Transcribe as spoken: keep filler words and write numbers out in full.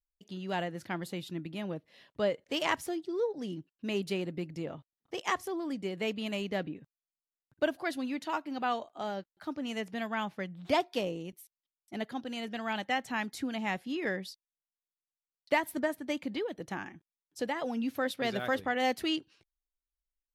you out of this conversation to begin with, but they absolutely made Jade a big deal. They absolutely did. They being A E W. But of course, when you're talking about a company that's been around for decades and a company that's been around at that time two and a half years, that's the best that they could do at the time. So that when you first read exactly. the first part of that tweet,